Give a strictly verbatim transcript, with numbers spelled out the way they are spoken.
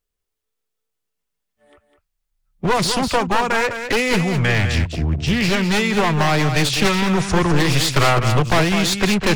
O assunto agora é erro médico. De janeiro a maio deste ano foram registrados no país trinta e